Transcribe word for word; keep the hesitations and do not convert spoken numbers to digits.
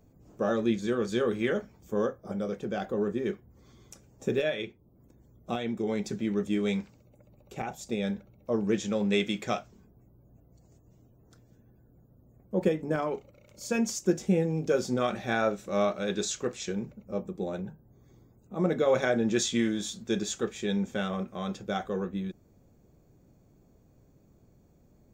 Briarleaf zero zero here for another tobacco review. Today I am going to be reviewing Capstan Original Navy Cut. Okay, now since the tin does not have uh, a description of the blend, I'm going to go ahead and just use the description found on Tobacco Reviews.